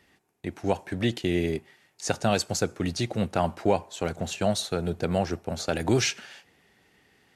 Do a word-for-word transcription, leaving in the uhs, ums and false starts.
les pouvoirs publics et certains responsables politiques ont un poids sur la conscience, notamment je pense à la gauche.